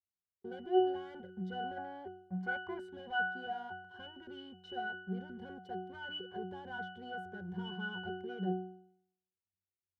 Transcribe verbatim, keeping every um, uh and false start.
Netherlands, Germany, Czechoslovakia, Hungary च विरुद्धं चत्वारि अन्ताराष्ट्रियस्पर्धाः अक्रीडत्।